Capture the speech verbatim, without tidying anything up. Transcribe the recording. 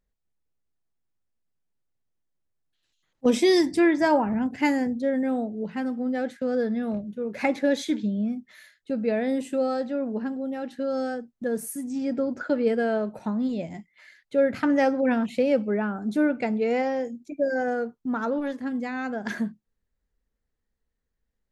我是就是在网上看的，就是那种武汉的公交车的那种，就是开车视频，就别人说，就是武汉公交车的司机都特别的狂野，就是他们在路上谁也不让，就是感觉这个马路是他们家的。